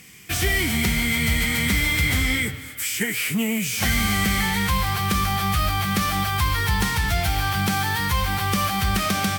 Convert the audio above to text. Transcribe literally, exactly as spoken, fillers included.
Všichni žijí.